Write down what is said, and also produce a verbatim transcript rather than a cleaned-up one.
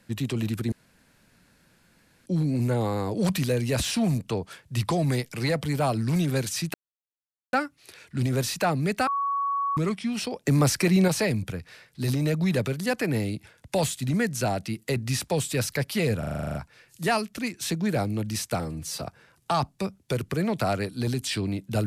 I titoli di prima. Un uh, utile riassunto di come riaprirà l'università, l'università a metà, numero chiuso e mascherina sempre, le linee guida per gli atenei, posti dimezzati e disposti a scacchiera, gli altri seguiranno a distanza, app per prenotare le lezioni dal